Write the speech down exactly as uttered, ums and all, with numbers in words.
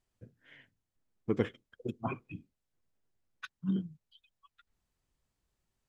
متخيل.